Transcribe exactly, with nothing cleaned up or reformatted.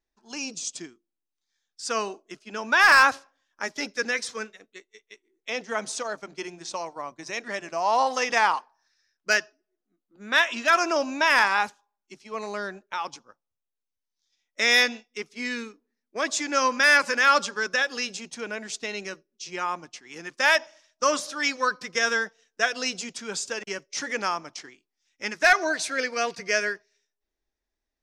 leads to. So if you know math, I think the next one, Andrew, I'm sorry if I'm getting this all wrong, because Andrew had it all laid out. But math, you got to know math if you want to learn algebra. And if you, once you know math and algebra, that leads you to an understanding of geometry. And if that, those three work together, that leads you to a study of trigonometry. And if that works really well together,